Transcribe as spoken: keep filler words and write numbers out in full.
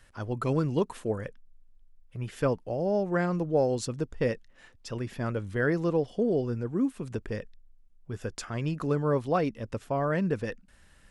I will go and look for it." And he felt all round the walls of the pit till he found a very little hole in the roof of the pit, with a tiny glimmer of light at the far end of it.